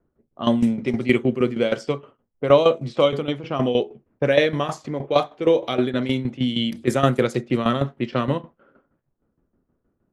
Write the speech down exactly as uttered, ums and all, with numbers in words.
ha un tempo di recupero diverso, però di solito noi facciamo tre, massimo quattro allenamenti pesanti alla settimana, diciamo.